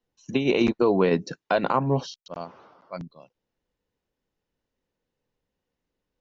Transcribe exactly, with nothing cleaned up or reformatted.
Thri ei fywyd yn amlosgfa Bangor.